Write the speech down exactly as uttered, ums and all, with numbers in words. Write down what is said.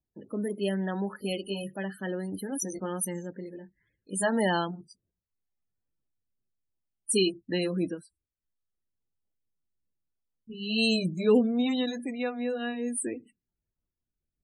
convertida en una mujer que es para Halloween. Yo no sé si conoces esa película. Esa me da mucho. Sí, de dibujitos. Sí, Dios mío, yo le tenía miedo a ese.